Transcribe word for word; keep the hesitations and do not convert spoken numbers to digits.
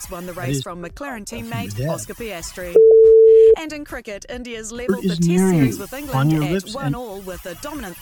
won the race from McLaren teammate Oscar Piastri. And in cricket, India's levelled the Test series with England at one all with a dominant